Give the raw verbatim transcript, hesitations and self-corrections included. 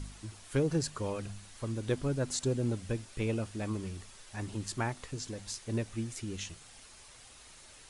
filled his gourd from the dipper that stood in the big pail of lemonade, and he smacked his lips in appreciation.